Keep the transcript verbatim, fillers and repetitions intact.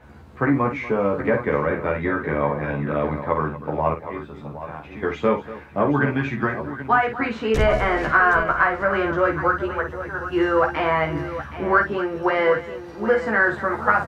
pretty much uh, the get-go, right, about a year ago, and uh, we covered a lot of cases in the last year. So uh, we're going to miss you greatly. Well, I appreciate it, and um, I really enjoyed working with you and working with listeners from across